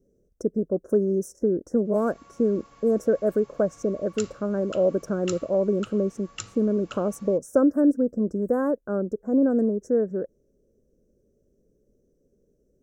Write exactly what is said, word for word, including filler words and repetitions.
to people please, to, to want to answer every question every time, all the time, with all the information humanly possible. Sometimes we can do that, um, depending on the nature of your